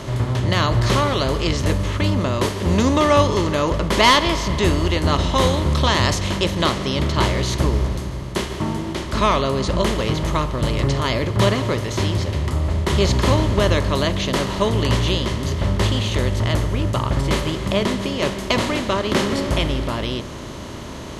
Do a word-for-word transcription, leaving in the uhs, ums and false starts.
Now, Carlo is the primo, numero uno, baddest dude in the whole class, if not the entire school. Carlo is always properly attired, whatever the season. His cold weather collection of Holy jeans, t-shirts, and Reeboks is the envy of everybody who's anybody.